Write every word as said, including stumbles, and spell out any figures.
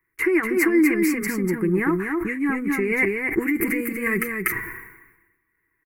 최영철님 신청곡은요. 윤형주의 우리들의 이야기.